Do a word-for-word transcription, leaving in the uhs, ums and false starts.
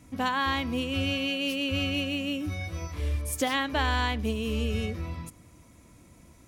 by me. Stand by me.